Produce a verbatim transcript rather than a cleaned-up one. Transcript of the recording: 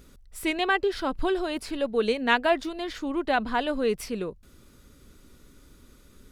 সিনেমাটি সফল হয়েছিল বলে নাগার্জুনের শুরুটা ভালো হয়েছিল।